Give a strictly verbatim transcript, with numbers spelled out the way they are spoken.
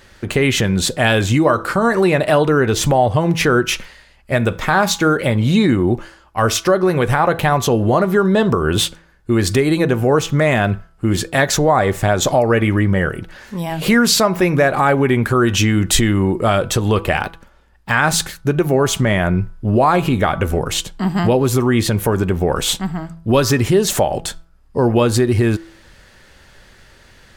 as you are currently an elder at a small home church, and the pastor and you are struggling with how to counsel one of your members who is dating a divorced man whose ex-wife has already remarried. Yeah. Here's something that I would encourage you to uh, to look at. Ask the divorced man why he got divorced. Mm-hmm. What was the reason for the divorce? Mm-hmm. Was it his fault, or was it his